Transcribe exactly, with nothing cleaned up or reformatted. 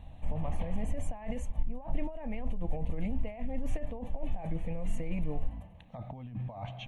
informações necessárias e o aprimoramento do controle interno e do setor contábil financeiro. A Coliparte